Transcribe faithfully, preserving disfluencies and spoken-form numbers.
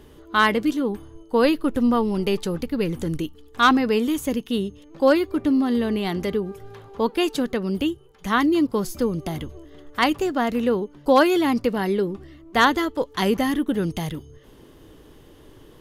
ఆ అడవిలో కోయ కుటుంబం ఉండే చోటికి వెళుతుంది. ఆమె వెళ్లేసరికి కోయ కుటుంబంలోని అందరూ ఒకే చోట ఉండి ధాన్యం కోస్తూ ఉంటారు. అయితే వారిలో కోయలాంటి వాళ్లు దాదాపు ఐదారుగురుంటారు.